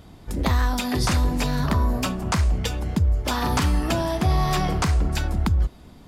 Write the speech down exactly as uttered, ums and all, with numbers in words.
I was on my own while you were there.